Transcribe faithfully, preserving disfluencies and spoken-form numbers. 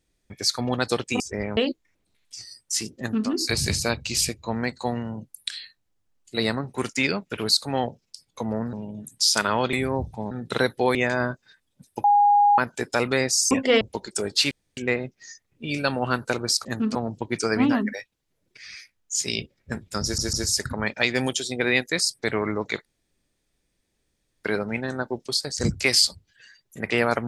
Es como una tortilla. Eh, Ok. sí, Ujú. entonces esta aquí se come con, le llaman curtido, pero es como, como un zanahorio con repolla, tomate tal vez, Ok. un poquito de chile y la mojan tal vez en- Ujú. con un poquito de Mm, vinagre. Sí, entonces ese se come. Hay de muchos ingredientes, pero lo que predomina en la pupusa es el queso. Tiene que llevar